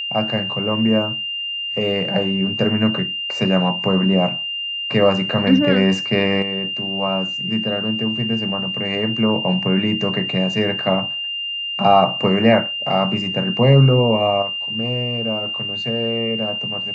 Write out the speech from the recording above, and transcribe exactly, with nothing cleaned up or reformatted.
Acá en Colombia eh, hay un término que se llama pueblear, que básicamente Ujú. es que tú vas literalmente un fin de semana, por ejemplo, a un pueblito que queda cerca a pueblear, a visitar el pueblo, a comer, a conocer, a tomarse